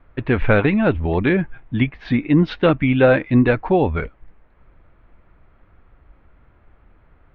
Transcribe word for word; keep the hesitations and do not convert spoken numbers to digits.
Wenn die Breite verringert wurde, liegt sie instabiler in der Kurve.